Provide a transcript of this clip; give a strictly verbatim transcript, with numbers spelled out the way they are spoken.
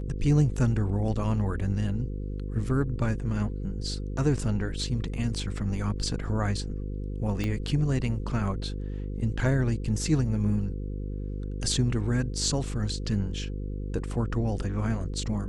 The pealing thunder rolled onward, and then, reverbed by the mountains, other thunder seemed to answer from the opposite horizon, while the accumulating clouds, entirely concealing the moon, assumed a red sulphurous tinge that foretold a violent storm.